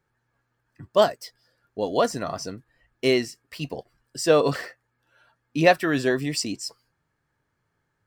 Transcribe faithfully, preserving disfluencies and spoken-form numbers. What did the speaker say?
But what wasn't awesome is people. So you have to reserve your seats.